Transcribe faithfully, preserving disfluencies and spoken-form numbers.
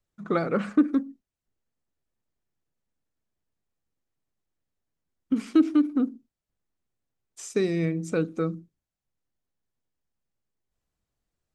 Claro. Sí, exacto.